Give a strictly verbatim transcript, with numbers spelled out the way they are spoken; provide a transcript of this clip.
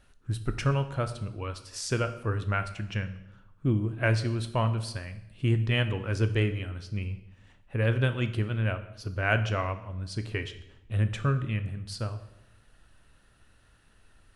whose paternal custom it was to sit up for his master Jim, who, as he was fond of saying, he had dandled as a baby on his knee, had evidently given it up as a bad job on this occasion, and had turned in himself.